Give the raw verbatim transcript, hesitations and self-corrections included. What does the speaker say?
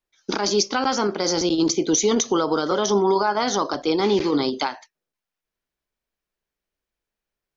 Registrar les empreses i institucions col·laboradores homologades o que tenen idoneïtat.